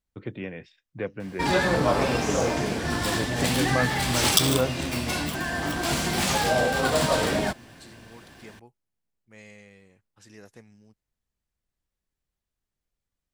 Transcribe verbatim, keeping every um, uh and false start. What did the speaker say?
lo que tienes de aprender. No sé si tienes más, más dudas. Muchísimo por tu tiempo. Me facilitaste mucho